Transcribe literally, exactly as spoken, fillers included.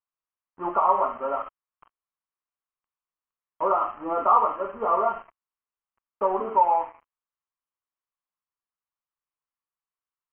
要攪勻佢啦。好啦，然後攪勻咗之後咧，到呢個